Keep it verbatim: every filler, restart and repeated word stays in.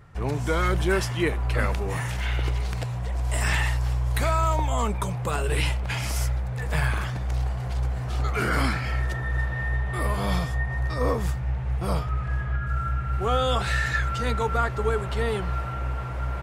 Don't die just yet, cowboy. Come on, compadre. Well, we can't go back the way we came.